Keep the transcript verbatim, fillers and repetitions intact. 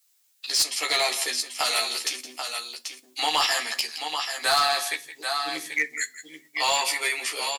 لسه متفرج على الفيلم على التلفزيون على التلفزيون. ماما هيعمل كده، ماما هيعمل ده في ده في اه في بيومي في